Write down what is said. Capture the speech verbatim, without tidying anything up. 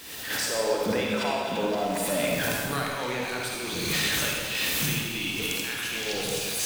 So they caught the wrong thing. Right. Oh yeah, absolutely. Like the, the actual